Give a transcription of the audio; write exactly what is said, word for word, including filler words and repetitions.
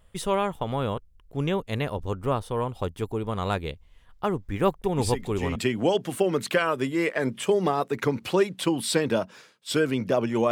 বিচৰাৰ সময়ত কোনেও এনে অভদ্ৰ আচৰণ সহ্য কৰিব নালাগে আৰু বিৰক্ত অনুভৱ কৰিব নালাগে। World Performance Car of the Year and Toolmart, the complete tool centre serving W A